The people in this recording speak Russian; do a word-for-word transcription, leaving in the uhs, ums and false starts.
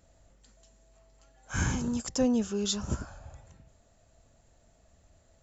никто не выжил